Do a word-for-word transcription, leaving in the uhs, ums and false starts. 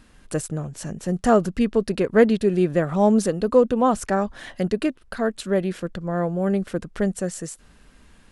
this nonsense and tell the people to get ready to leave their homes and to go to Moscow and to get carts ready for tomorrow morning for the princess's